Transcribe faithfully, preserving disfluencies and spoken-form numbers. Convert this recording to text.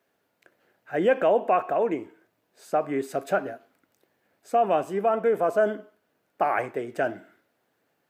係一九八九年十月十七日，三藩市灣區發生大地震。